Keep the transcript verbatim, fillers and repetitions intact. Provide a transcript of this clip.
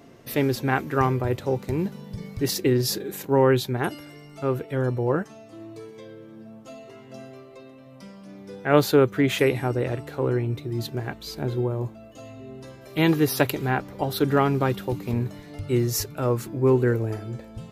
famous map drawn by Tolkien. This is Thror's map of Erebor. I also appreciate how they add coloring to these maps as well. And this second map, also drawn by Tolkien, is of Wilderland.